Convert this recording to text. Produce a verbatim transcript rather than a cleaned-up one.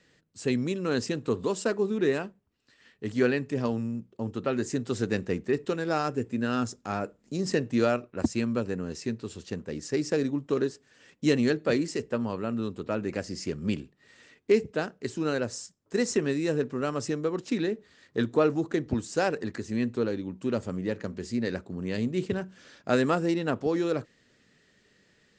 seis mil novecientos dos sacos de urea, equivalentes a un, a un total de ciento setenta y tres toneladas destinadas a incentivar las siembras de novecientos ochenta y seis agricultores, y a nivel país estamos hablando de un total de casi cien mil. Esta es una de las trece medidas del programa Siembra por Chile, el cual busca impulsar el crecimiento de la agricultura familiar campesina y las comunidades indígenas, además de ir en apoyo de las